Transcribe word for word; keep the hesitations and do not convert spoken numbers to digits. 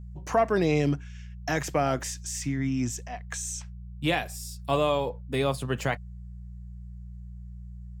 Proper name, Xbox Series X. Yes, although they also retract